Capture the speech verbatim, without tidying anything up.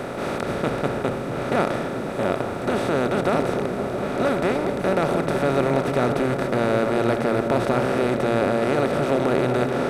ja, ja. Dus, uh, dus dat. Leuk ding. En nou goed, verder rond ik aan natuurlijk uh, weer lekker pasta gegeten. Uh, heerlijk gezongen in de